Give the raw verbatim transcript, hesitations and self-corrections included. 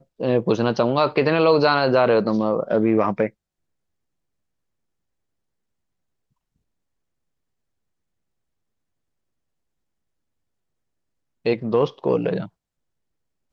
अ, पूछना चाहूंगा, कितने लोग जा जा रहे हो तुम अभी वहां पे? एक दोस्त को ले जाओ।